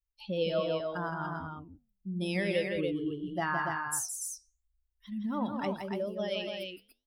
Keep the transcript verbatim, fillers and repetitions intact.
pale um, narrative that, I don't know, I, I feel like